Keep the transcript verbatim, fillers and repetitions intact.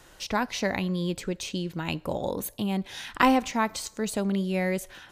structure I need to achieve my goals. And I have tracked for so many years